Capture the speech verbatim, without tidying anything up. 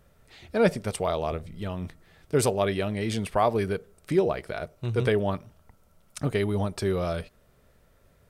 And I think that's why a lot of young, there's a lot of young Asians probably that feel like that, mm-hmm. that they want, okay, we want to, uh,